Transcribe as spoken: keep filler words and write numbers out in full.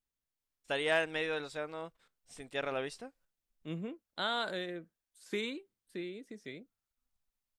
¿Estaría en medio del océano sin tierra a la vista? Ujú. Ah, eh, sí, sí, sí, sí.